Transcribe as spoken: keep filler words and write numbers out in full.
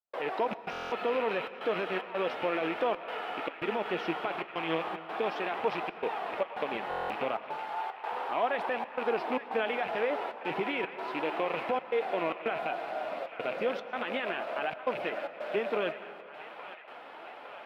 El C O P todos los defectos detectados por el auditor y confirmó que su patrimonio será positivo. Comienza el temporada. Ahora está en manos de los clubes de la Liga A C B decidir si le corresponde o no la plaza. La votación será mañana a las once dentro del